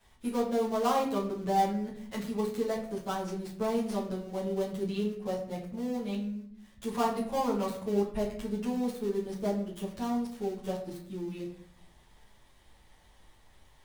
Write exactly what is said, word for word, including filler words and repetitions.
He got no more light on them then, and he was telegraphizing his brains on them when he went to the inquest next morning, to find the coroner's court pegged to the doors with an assemblage of townsfolk just as curious